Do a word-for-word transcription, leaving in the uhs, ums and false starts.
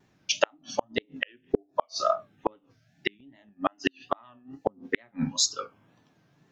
stammt von dem Elbhochwasser, vor denen man sich warnen und bergen musste.